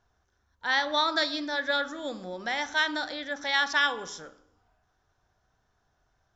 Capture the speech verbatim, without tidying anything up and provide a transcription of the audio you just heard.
I want in the room. My hand is here serves.